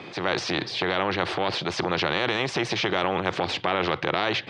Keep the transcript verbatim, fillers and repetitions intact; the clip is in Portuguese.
se, vai, se chegarão os reforços da segunda janela, e nem sei se chegarão reforços para as laterais.